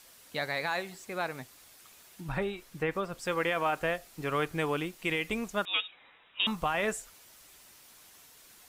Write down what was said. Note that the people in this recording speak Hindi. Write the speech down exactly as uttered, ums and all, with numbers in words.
क्या कहेगा आयुष इसके बारे में? भाई देखो, सबसे बढ़िया बात है जो रोहित ने बोली कि रेटिंग्स मतलब हम बायस